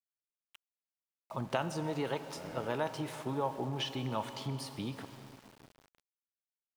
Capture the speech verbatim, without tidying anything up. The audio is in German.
Und dann sind wir direkt relativ früh auch umgestiegen auf Teamspeak.